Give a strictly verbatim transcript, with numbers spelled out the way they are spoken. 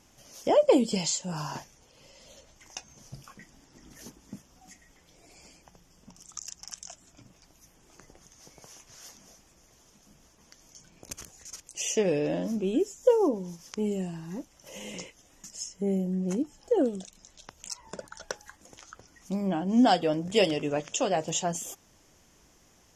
Jaj, de ügyes vagy. Schön bist du. Ja. Schön bist du. Na, nagyon gyönyörű vagy, csodálatosan